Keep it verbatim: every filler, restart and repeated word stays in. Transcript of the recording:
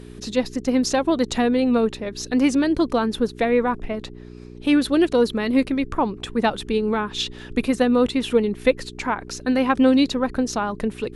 suggested to him several determining motives, and his mental glance was very rapid. He was one of those men who can be prompt without being rash, because their motives run in fixed tracks and they have no need to reconcile conflicting